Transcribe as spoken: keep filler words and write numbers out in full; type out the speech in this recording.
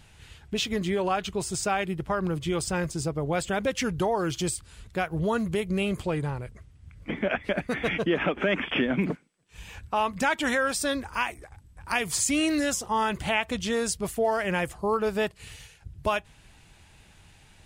Michigan Geological Society, Department of Geosciences up at Western. I bet your door has just got one big nameplate on it. Yeah, thanks, Jim. Um, Doctor Harrison, I, I've seen this on packages before, and I've heard of it, but